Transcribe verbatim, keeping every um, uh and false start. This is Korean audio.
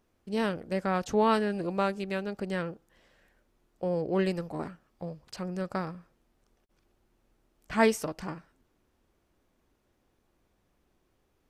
그냥 내가 좋아하는 음악이면은 그냥 어, 올리는 거야. 어, 장르가 다 있어, 다.